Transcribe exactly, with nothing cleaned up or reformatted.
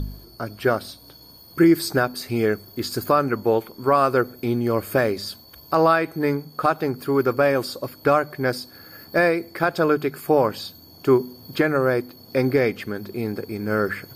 Adjust. Brief snaps here is the thunderbolt rather in your face. A lightning cutting through the veils of darkness, a catalytic force to generate engagement in the inertia.